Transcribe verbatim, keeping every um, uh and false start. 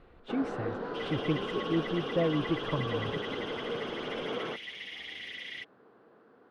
She says she thinks it will be a very big convoy.